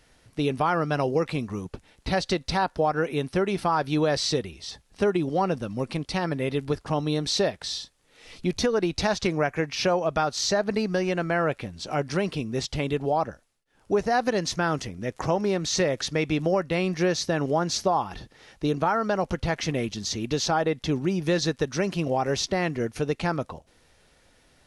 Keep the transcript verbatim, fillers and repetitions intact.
The Environmental Working Group tested tap water in thirty-five U S cities. thirty-one of them were contaminated with chromium six. Utility testing records show about seventy million Americans are drinking this tainted water. With evidence mounting that chromium six may be more dangerous than once thought, the Environmental Protection Agency decided to revisit the drinking water standard for the chemical.